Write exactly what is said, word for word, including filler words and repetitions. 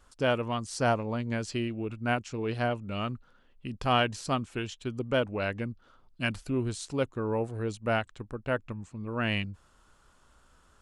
Instead of unsaddling as he would naturally have done, he tied Sunfish to the bed wagon and threw his slicker over his back to protect him from the rain.